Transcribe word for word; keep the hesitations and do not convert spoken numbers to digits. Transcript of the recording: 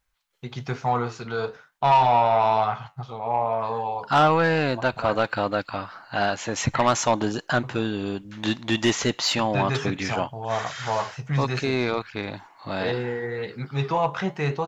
et qui te font le, le... Oh, genre, oh, Ah ouais, oh, d'accord, ouais, d'accord, d'accord. Ah, c'est c'est comme un sort de, un peu de, de déception de ou un truc du déception. genre. Voilà, voilà, c'est plus Ok, déception. ok, ouais. Et, mais toi, après, t'es, toi,